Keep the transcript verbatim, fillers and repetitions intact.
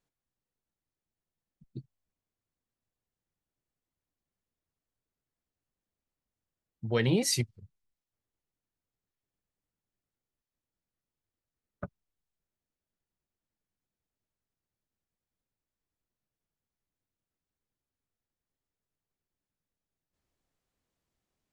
Buenísimo.